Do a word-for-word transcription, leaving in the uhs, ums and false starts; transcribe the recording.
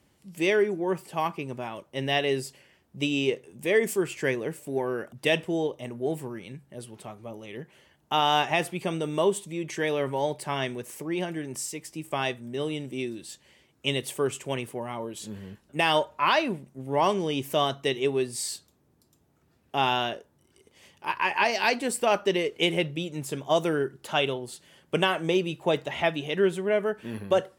very worth talking about, and that is the very first trailer for Deadpool and Wolverine, as we'll talk about later, uh, has become the most viewed trailer of all time with three hundred sixty-five million views in its first twenty-four hours. Mm-hmm. Now, I wrongly thought that it was... Uh, I, I, I just thought that it, it had beaten some other titles, but not maybe quite the heavy hitters or whatever. Mm-hmm. But